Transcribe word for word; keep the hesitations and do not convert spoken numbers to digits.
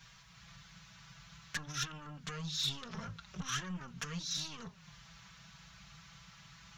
Ты уже надоела, уже надоел.